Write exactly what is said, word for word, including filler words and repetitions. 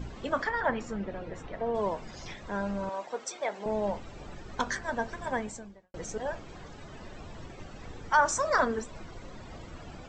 今カナダに住んでるんですけど、あの、こっちでも、あ、カナダ、カナダに住んでるんです。あ、そうなんです。